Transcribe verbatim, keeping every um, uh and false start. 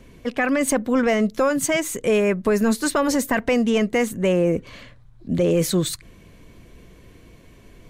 El Carmen Sepúlveda, entonces, eh, pues nosotros vamos a estar pendientes de, de sus